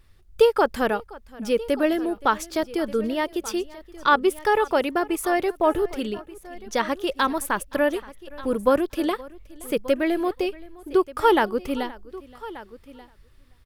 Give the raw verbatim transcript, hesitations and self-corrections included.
ପ୍ରତ୍ୟେକ ଥର ଯେତେବେଳେ ମୁଁ ପାଶ୍ଚାତ୍ୟ ଦୁନିଆ କିଛି ଆବିଷ୍କାର କରିବା ବିଷୟରେ ପଢ଼ୁଥିଲି, ଯାହାକି ଆମ ଶାସ୍ତ୍ରରେ ପୂର୍ବରୁ ଥିଲା, ସେତେବେଳେ ମୋତେ ଦୁଃଖ ଲାଗୁଥିଲା।